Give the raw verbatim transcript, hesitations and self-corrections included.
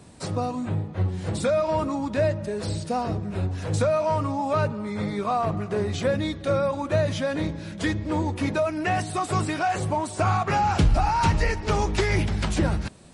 Serons-nous détestables? Serons-nous admirables? Des géniteurs ou des génies? Dites-nous qui donne naissance aux irresponsables. Ah, dites-nous qui tient